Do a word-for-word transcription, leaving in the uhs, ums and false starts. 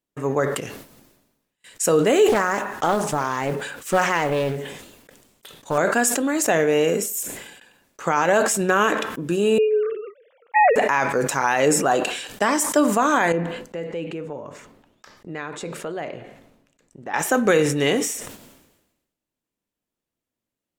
never working. So they got a vibe for having poor customer service, products not being advertised. Like, that's the vibe that they give off. Now, Chick-fil-A, that's a business.